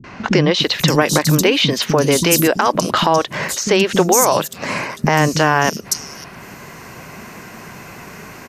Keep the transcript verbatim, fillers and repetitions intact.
the initiative to write recommendations for their debut album called Save the World. And uh,